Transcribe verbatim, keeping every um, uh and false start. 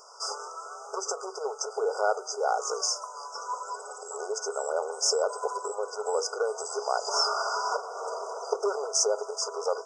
Justamente no tipo errado de asas. E este não é um inseto porque tem mandíbulas grandes demais. O termo inseto tem sido usado